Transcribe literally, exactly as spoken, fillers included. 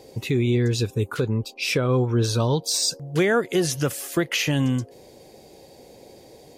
two years if they couldn't show results. Where is the friction